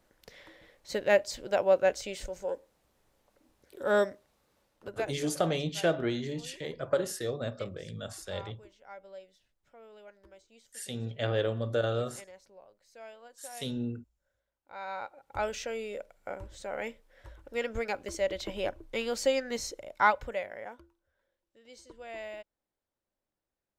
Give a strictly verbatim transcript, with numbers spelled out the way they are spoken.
That's that what that's useful for. Um, but that's, e justamente a Bridget apareceu, né, também na série. Sim, ela era uma das. Sim. Uh, I'll show you. Uh, sorry, I'm going to bring up this editor here, and you'll see in this output area. This is where